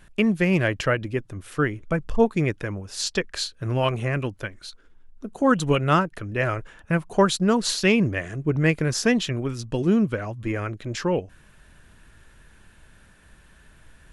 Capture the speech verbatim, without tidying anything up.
In vain I tried to get them free by poking at them with sticks and long-handled things. The cords would not come down, and of course no sane man would make an ascension with his balloon valve beyond control.